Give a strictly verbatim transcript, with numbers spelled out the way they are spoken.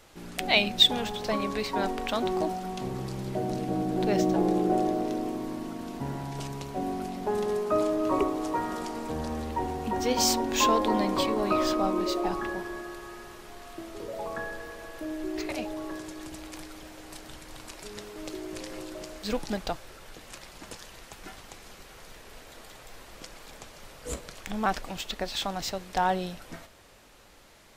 Ej, czy my już tutaj nie byliśmy na początku? Tu jestem. Gdzieś z przodu nęciło ich słabe światło. Okej. Okay. Zróbmy to. No matką, muszę czekać, aż ona się oddali.